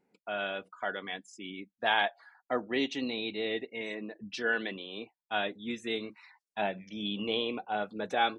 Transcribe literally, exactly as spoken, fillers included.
of cartomancy that originated in Germany uh, using uh, the name of Madame